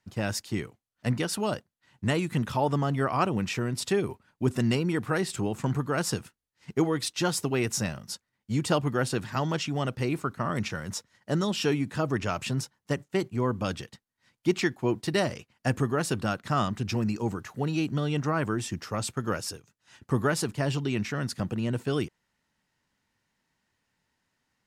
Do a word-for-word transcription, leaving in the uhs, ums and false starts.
Cast Q. And guess what? Now you can call them on your auto insurance too with the Name Your Price tool from Progressive. It works just the way it sounds. You tell Progressive how much you want to pay for car insurance, and they'll show you coverage options that fit your budget. Get your quote today at Progressive dot com to join the over twenty-eight million drivers who trust Progressive. Progressive Casualty Insurance Company and Affiliates.